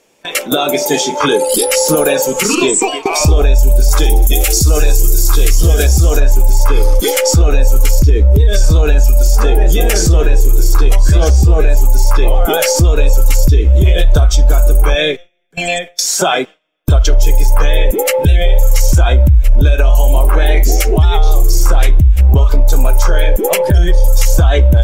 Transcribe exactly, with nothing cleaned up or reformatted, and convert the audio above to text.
Log extension clip, yeah. Slow dance with the stick, slow dance with the stick, yeah. Slow dance with the stick, slow dance, slow dance with the stick, yeah. Slow dance with the stick, yeah. Slow dance with the stick, yeah. Slow dance with the stick, slow, slow dance with the stick, yeah. Slow dance with the stick, yeah. Thought you got the bag, psych. Thought your chick is bad, psych. Let her hold my rags, wow, psych. Welcome to my trap, okay, psych.